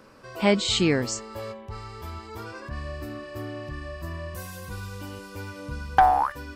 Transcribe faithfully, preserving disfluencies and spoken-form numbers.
Hedge shears.